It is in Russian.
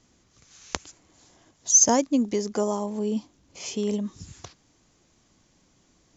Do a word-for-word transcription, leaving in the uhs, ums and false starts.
всадник без головы фильм